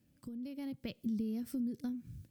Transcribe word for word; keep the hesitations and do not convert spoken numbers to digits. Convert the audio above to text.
Grundlæggerne bag Lærer Formidler